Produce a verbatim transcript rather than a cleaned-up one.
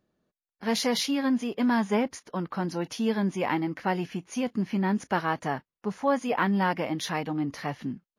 Recherchieren Sie immer selbst und konsultieren Sie einen qualifizierten Finanzberater, bevor Sie Anlageentscheidungen treffen.